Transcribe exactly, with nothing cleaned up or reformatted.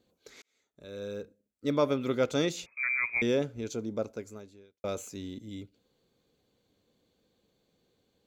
Niebawem druga część, jeżeli Bartek znajdzie czas i, i